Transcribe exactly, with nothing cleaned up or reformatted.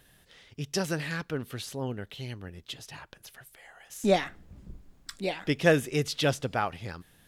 It doesn't happen for Sloane or Cameron. It just happens for Ferris. Yeah. Yeah. Because it's just about him.